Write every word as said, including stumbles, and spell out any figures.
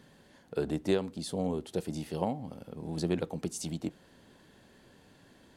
euh, des termes qui sont tout à fait différents. Vous avez de la compétitivité.